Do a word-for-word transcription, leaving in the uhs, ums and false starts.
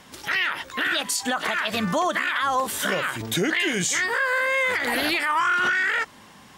Jetzt lockert er den Boden auf. Ja, wie tückisch.